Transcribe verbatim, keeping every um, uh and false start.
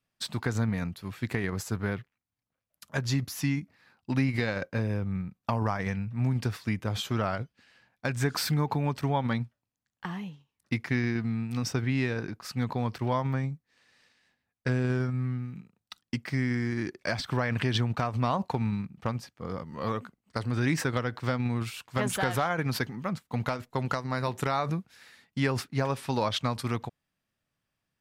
do casamento, fiquei eu a saber, a Gypsy liga um, ao Ryan, muito aflita, a chorar, a dizer que sonhou com outro homem. Ai. E que não sabia que sonhou com outro homem. Um, e que acho que o Ryan reagiu um bocado mal, como pronto, tipo, estás-me a dizer isso, agora que vamos, que vamos casar e não sei, pronto, ficou um bocado, ficou um bocado mais alterado. E, ele, e ela falou, acho que na altura,